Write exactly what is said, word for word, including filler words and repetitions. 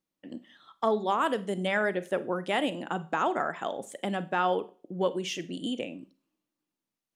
a lot of the narrative that we're getting about our health and about what we should be eating.